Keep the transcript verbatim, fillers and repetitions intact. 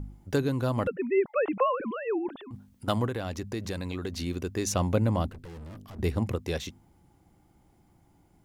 സിദ്ധഗംഗാ മഠത്തിന്റെ പരിപാവനമായ ഊർജ്ജം നമ്മുടെ രാജ്യത്തെ ജനങ്ങളുടെ ജീവിതത്തെ സമ്പന്നമാക്കട്ടെയെന്ന് അദ്ദേഹം പ്രത്യാശിച്ചു.